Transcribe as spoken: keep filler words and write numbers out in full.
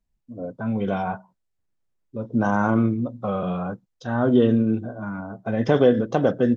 เอ่อตั้งเวลารดน้ำเอ่อเช้าเย็นอ่าอะไรถ้าเป็นถ้าแบบเป็น